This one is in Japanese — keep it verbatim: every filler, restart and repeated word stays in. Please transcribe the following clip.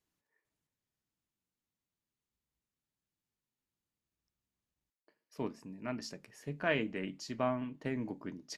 そうですね。何でしたっけ？世界で一番天国に近